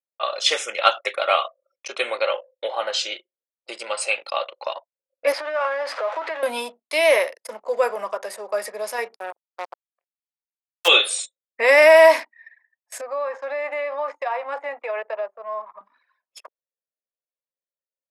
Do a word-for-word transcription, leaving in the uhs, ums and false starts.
あシェフに会ってから、ちょっと今からお話できませんかとか。え、それはあれですか、ホテルに行って、その購買部の方紹介してくださいって。そうです。ええ、すごい。それでもし会いませんって言われたら、その